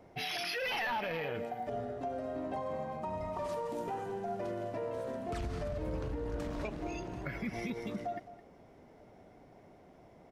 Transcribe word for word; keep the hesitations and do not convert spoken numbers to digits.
Shit out of here!